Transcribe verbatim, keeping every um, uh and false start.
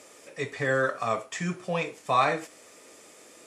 a pair of two point five